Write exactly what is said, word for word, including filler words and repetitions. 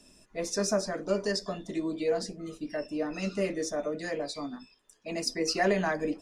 Estos sacerdotes contribuyeron significativamente al desarrollo de la zona, en especial en la agricultura.